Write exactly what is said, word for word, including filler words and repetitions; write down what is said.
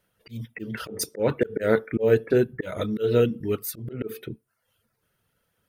Dient dem Transport der Bergleute, der andere nur zur Belüftung.